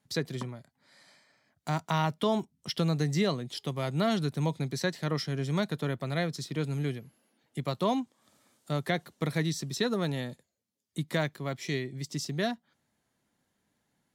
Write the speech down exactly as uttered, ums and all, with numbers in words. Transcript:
писать резюме, а, а о том, что надо делать, чтобы однажды ты мог написать хорошее резюме, которое понравится серьезным людям. И потом, как проходить собеседование и как вообще вести себя